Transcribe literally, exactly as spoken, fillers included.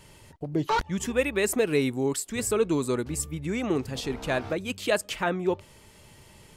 یوتیوبری به اسم ریورکس توی سال دو هزار و بیست ویدیویی منتشر کرد و یکی از کمیاب